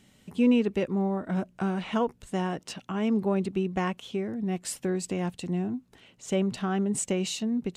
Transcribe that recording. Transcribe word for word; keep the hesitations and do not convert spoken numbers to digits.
You need a bit more uh, uh, help, that I am going to be back here next Thursday afternoon, same time and station, between